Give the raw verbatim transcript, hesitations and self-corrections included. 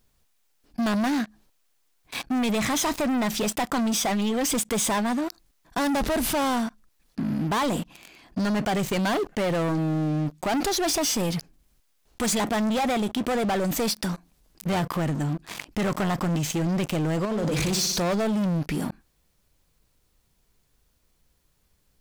Mamá, ¿me dejas hacer una fiesta con mis amigos este sábado? Anda, porfa. Vale, no me parece mal, pero ¿cuántos vais a ser? Pues la pandilla del equipo de baloncesto. De acuerdo, pero con la condición de que luego lo dejéis todo limpio.